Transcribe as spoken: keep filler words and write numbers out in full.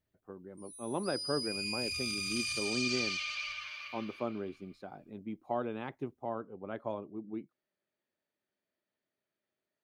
program. An alumni program, in my opinion, needs to lean in on the fundraising side and be part, an active part of what I call it. We, we